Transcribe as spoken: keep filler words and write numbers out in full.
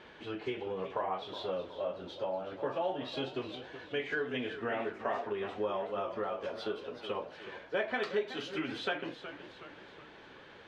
the cable in the process of, of installing. And of course, all these systems make sure everything is grounded properly as well uh, throughout that system. So that kind of takes us through the second